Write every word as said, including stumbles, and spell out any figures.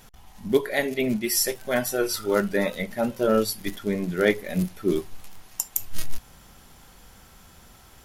Bookending these sequences were the encounters between Drake and Pooh.